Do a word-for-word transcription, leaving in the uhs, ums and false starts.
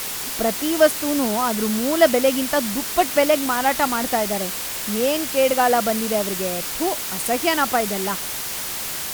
ಪ್ರತಿ ವಸ್ತುನೂ ಅದ್ರ ಮೂಲ ಬೆಲೆಗಿಂತ ದುಪ್ಪಟ್ ಬೆಲೆಗ್ ಮಾರಾಟ ಮಾಡ್ತಾ ಇದಾರೆ. ಏನ್ ಕೇಡ್ಗಾಲ ಬಂದಿದೆ ಅವ್ರಿಗೆ! ಥು, ಅಸಹ್ಯನಪ ಇದೆಲ್ಲ.